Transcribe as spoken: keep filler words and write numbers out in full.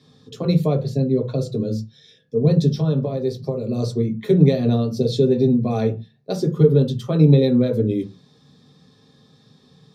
twenty-five percent of your customers that went to try and buy this product last week couldn't get an answer, so they didn't buy. That's equivalent to twenty million revenue.